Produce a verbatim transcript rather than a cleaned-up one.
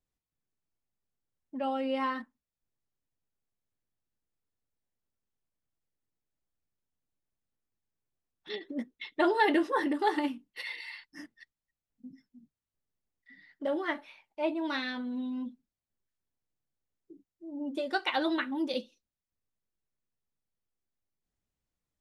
Rồi à, đúng rồi, đúng rồi, đúng rồi, đúng rồi. Ê, nhưng mà ừm, chị có cạo lông mặt không chị?